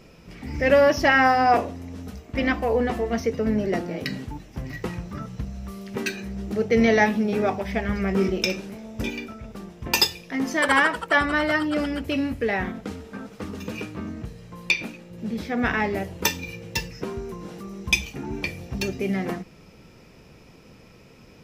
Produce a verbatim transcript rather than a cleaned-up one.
Pero sa pinakauna ko kasi itong nilagay. Buti nilang hiniwa ko siya ng maliliit. Ang sarap. Tama lang yung timpla. Hindi siya maalat. Buti na lang.